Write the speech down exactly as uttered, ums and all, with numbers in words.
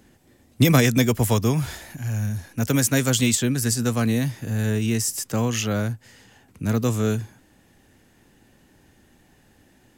Nie ma jednego powodu, natomiast najważniejszym zdecydowanie jest to, że Narodowy